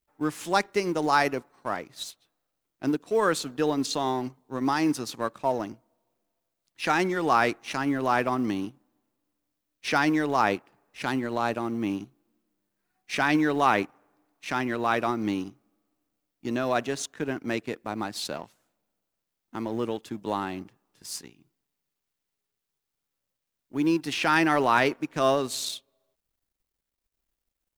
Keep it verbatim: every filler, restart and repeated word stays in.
reflecting the light of Christ. And the chorus of Dylan's song reminds us of our calling. Shine your light, shine your light on me. Shine your light, shine your light on me. Shine your light, shine your light on me. You know, I just couldn't make it by myself. I'm a little too blind to see. We need to shine our light because